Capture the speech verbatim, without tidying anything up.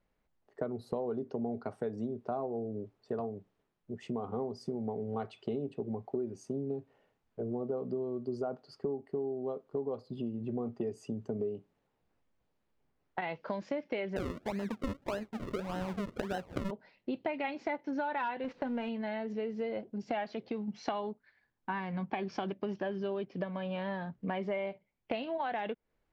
ficar no sol ali, tomar um cafezinho e tal, ou sei lá, um, um chimarrão, assim, uma, um mate quente, alguma coisa assim, né? É um do, do, dos hábitos que eu, que eu, que eu gosto de, de manter assim também. É, com certeza, é muito importante uma respiração e pegar em certos horários também, né? Às vezes você acha que o sol, ah, não pega o sol depois das oito da manhã, mas é, tem um horário